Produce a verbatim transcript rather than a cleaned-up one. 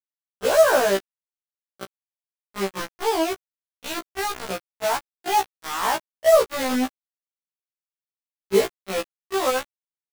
This makes sure